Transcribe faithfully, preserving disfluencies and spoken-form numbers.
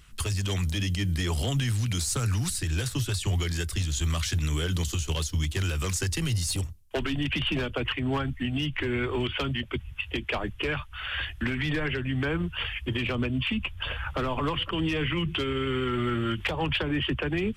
Présidente déléguée des Rendez-vous de Saint-Loup, c'est l'association organisatrice de ce marché de Noël dont ce sera ce week-end la vingt-septième édition. On bénéficie d'un patrimoine unique euh, au sein d'une petite cité de caractère. Le village lui-même est déjà magnifique. Alors lorsqu'on y ajoute euh, quarante chalets cette année,